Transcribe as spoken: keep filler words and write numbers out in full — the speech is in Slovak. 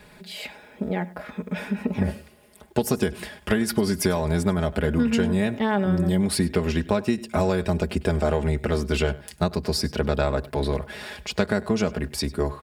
nejak... V podstate predispozícia ale neznamená predurčenie. Mm-hmm. Áno, áno. Nemusí to vždy platiť, ale je tam taký ten varovný prst, že na toto si treba dávať pozor. Čo taká koža pri psíkoch?